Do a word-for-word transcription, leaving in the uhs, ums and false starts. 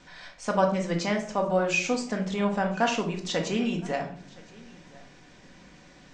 Sobotnie zwycięstwo było już szóstym triumfem Kaszubi w trzeciej lidze.